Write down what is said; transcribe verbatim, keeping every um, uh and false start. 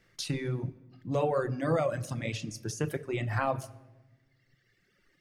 to lower neuroinflammation specifically and have